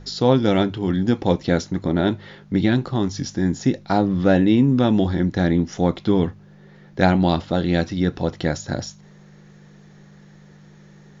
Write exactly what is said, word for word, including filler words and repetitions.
سال دارن تولید پادکست میکنن، میگن کانسیستنسی اولین و مهمترین فاکتور در موفقیت یه پادکست هست.